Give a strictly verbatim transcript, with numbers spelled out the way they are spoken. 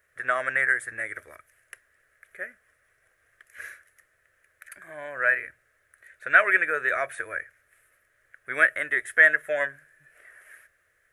denominator is a negative log. Okay? Alrighty. So now we're going to go the opposite way. We went into expanded form.